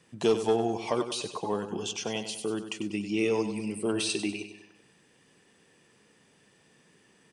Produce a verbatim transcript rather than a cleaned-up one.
Gaveau harpsichord was transferred to the Yale University.